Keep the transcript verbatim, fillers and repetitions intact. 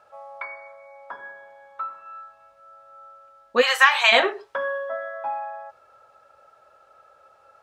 Wait, is that him?